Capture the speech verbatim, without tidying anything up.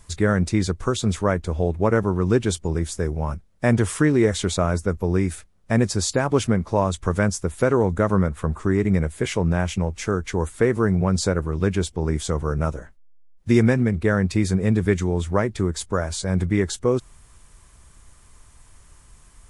guarantees a person's right to hold whatever religious beliefs they want, and to freely exercise that belief, and its Establishment Clause prevents the federal government from creating an official national church or favoring one set of religious beliefs over another. The amendment guarantees an individual's right to express and to be exposed